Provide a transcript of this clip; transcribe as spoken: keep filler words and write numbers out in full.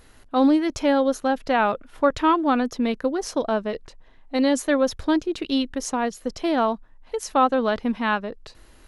Only the tail was left out, for Tom wanted to make a whistle of it, and as there was plenty to eat besides the tail, his father let him have it.